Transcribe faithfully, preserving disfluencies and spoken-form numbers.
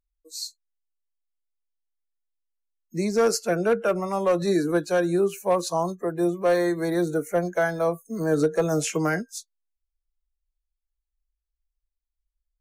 These are standard terminologies which are used for sound produced by various different kind of musical instruments.